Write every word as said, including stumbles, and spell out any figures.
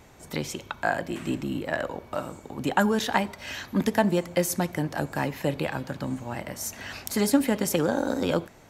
stres die uh, die die die uh, uh, die ouers uit om te kan weet is my kind okay vir die ouderdom waar hy is. So dis om vir jou te sê, well, jou